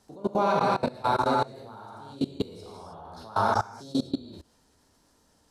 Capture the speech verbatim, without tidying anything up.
ผู้กว้างๆเป็นคลาสเป็นคลาสที่เบสออนคลาสที่